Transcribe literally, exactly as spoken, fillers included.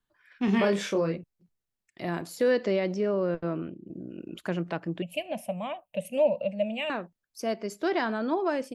Мгм. большой. Э, всё это я делаю, м, скажем так, интуитивно сама. То есть, ну, для меня вся эта история, она новая